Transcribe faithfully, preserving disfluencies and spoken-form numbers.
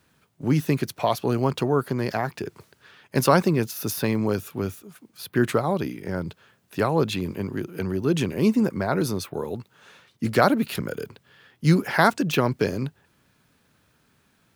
we think it's possible. They went to work and they acted. And so I think it's the same with, with spirituality and theology and, and, re, and religion. Anything that matters in this world, you got to be committed. You have to jump in